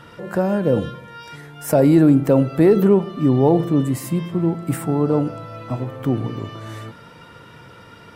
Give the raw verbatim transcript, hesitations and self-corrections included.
Tocaram. Saíram então Pedro e o outro discípulo e foram ao túmulo.